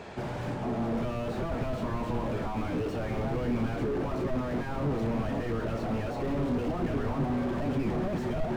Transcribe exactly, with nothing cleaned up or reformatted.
Uh, Scott Kessler also left a comment just saying, I'm enjoying the Master Quest run right now. This is one of my favorite S N E S games. Good luck, everyone. Thank you. Thanks, Scott.